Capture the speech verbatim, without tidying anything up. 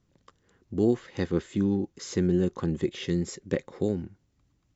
both have a few similar convictions back home